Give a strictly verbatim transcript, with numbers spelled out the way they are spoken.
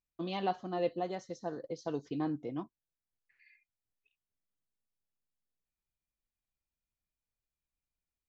en la zona de playas es, es alucinante, ¿no?